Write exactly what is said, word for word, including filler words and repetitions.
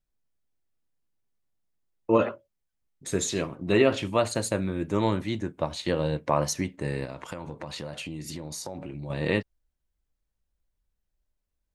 Ouais, c'est sûr. D'ailleurs, tu vois, ça, ça me donne envie de partir euh, par la suite. Et après, on va partir à la Tunisie ensemble, moi et elle.